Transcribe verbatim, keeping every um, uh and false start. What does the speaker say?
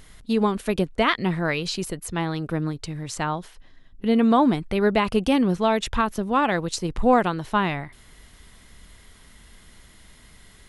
"You won't forget that in a hurry," she said, smiling grimly to herself. But in a moment they were back again with large pots of water, which they poured on the fire.